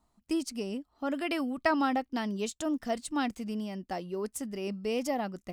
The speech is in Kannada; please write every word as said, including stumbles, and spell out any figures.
ಇತ್ತೀಚ್ಗೆ ಹೊರ್ಗಡೆ ಊಟ ಮಾಡಕ್ ನಾನ್ ಎಷ್ಟೊಂದ್ ಖರ್ಚ್ ಮಾಡ್ತಿದೀನಿ ಅಂತ ಯೋಚ್ಸುದ್ರೆ ಬೇಜಾರಾಗುತ್ತೆ.